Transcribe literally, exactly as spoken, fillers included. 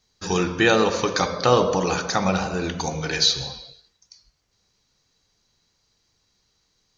El golpeado fue captado por las cámaras del Congreso.